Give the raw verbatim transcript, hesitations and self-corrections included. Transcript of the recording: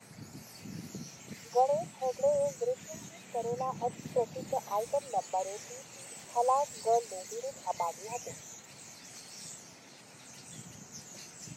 Ganesh હેગડેએ greeting કરેલા અતિપ્રસિદ્ધ item નંબરોથી ખલાસ ગર્લનું બિરુદ અપાવ્યું હતું.